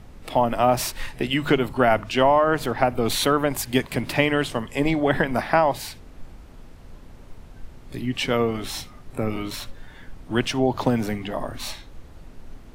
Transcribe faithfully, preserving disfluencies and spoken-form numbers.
upon us that you could have grabbed jars or had those servants get containers from anywhere in the house. That you chose those ritual cleansing jars.